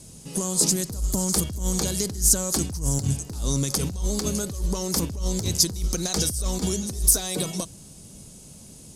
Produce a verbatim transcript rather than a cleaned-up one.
Grown straight up pound for pound, girl, you deserve the crown. I'll make you moan when we go round for round, get you deep in the zone with the tiger.